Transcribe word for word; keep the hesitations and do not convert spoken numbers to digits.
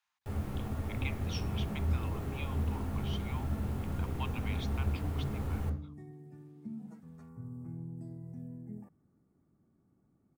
Aquest és un aspecte de la biotorbació que pot haver estat subestimat.